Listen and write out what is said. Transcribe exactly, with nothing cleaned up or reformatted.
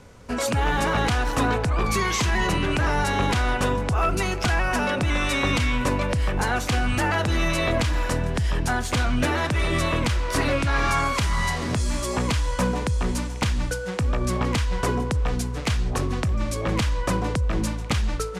снах вокруг тишина, любовь не трави. Останови, останови ты нас.